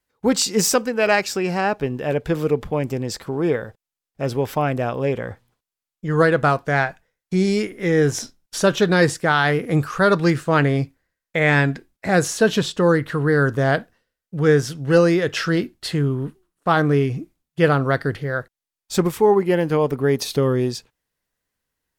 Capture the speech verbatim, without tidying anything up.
which is something that actually happened at a pivotal point in his career, as we'll find out later. You're right about that. He is such a nice guy, incredibly funny, and has such a storied career that was really a treat to finally get on record here. So before we get into all the great stories,